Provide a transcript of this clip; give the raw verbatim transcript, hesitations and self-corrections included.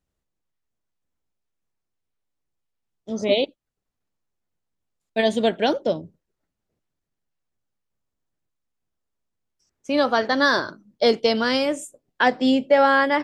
Ok, pero súper pronto. Sí, no falta nada. El tema es, ¿a ti te van a